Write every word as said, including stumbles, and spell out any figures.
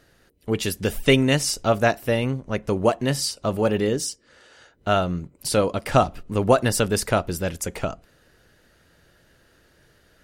which is the thingness of that thing, like the whatness of what it is. Um, so a cup, the whatness of this cup is that it's a cup.